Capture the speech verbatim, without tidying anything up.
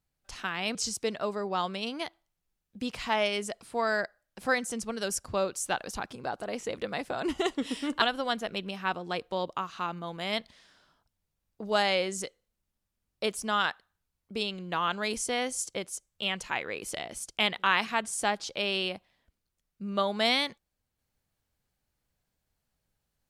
time. It's just been overwhelming because for For instance, one of those quotes that I was talking about that I saved in my phone, one of the ones that made me have a light bulb aha moment was, it's not being non-racist, it's anti-racist. And I had such a moment